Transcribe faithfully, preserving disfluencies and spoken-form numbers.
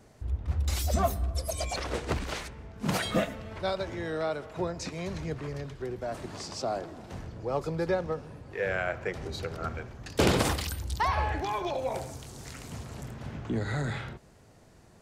Now that you're out of quarantine, you're being integrated back into society. Welcome to Denver. Yeah, I think we're surrounded. Hey! Whoa, whoa, whoa! You're her.